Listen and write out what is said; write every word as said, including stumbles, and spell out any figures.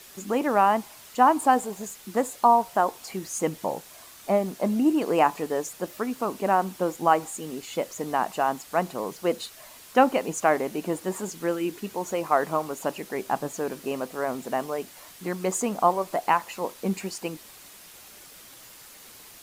Later on, John says that this, this all felt too simple. And immediately after this, the Free Folk get on those Lysini ships and not John's rentals, which, don't get me started, because this is really, people say Hardhome was such a great episode of Game of Thrones, and I'm like, you're missing all of the actual interesting